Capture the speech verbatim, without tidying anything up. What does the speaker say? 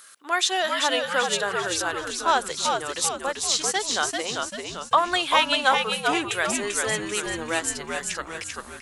Marcia had encroached on her side of the closet, she noticed, but she said nothing, only hanging up a few dresses and leaving the rest in her trunk.